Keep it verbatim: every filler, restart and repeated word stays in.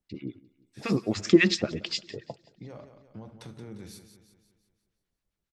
し、ちょっとお好きでした？歴史って。いや、全くです。